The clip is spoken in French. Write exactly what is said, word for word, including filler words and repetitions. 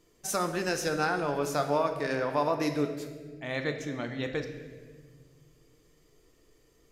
L'Assemblée nationale, on va savoir qu'on va avoir des doutes. Effectivement. Il y a peut-être